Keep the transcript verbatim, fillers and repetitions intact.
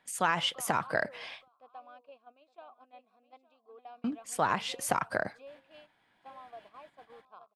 slash soccer. slash soccer.